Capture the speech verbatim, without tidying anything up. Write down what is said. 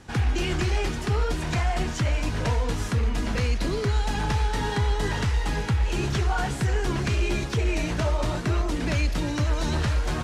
Bir dilek tut gerçek olsun Beytullah. İyi ki varsın, iyi ki doğdun Beytullah.